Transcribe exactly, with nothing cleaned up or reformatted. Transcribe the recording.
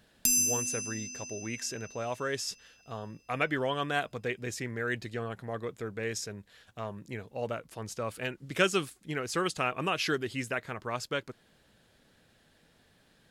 once every couple weeks in a playoff race. Um, I might be wrong on that, but they, they seem married to Gyeongan Camargo at third base and, um, you know, all that fun stuff. And because of, you know, service time, I'm not sure that he's that kind of prospect, but